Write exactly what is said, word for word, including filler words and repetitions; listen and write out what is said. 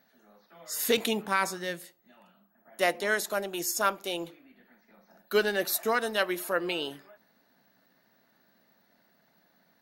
thinking positive, that there is going to be something good and extraordinary for me